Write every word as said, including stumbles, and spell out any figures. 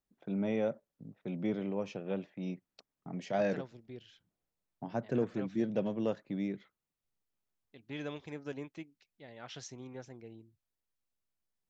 في المية في البير اللي هو شغال فيه. مش حتى لو عارف. في البير. وحتى يعني لو في حتى لو في البير ده البير، مبلغ كبير. البير ده ممكن يفضل ينتج يعني عشر سنين مثلا جايين.